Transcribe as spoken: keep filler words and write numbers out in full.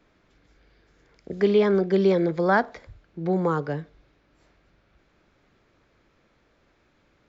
глен глен влад бумага